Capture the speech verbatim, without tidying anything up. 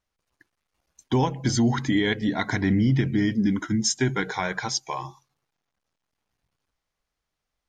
Dort besuchte er die Akademie der Bildenden Künste bei Karl Caspar.